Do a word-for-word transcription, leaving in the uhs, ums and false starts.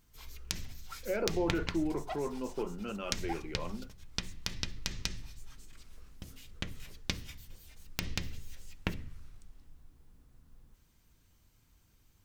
Er bod y tŵr crwn hwn yn adfeilion,